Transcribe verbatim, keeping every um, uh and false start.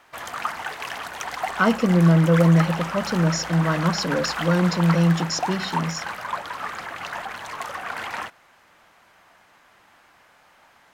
I can remember when the hippopotamus and rhinoceros weren't endangered species.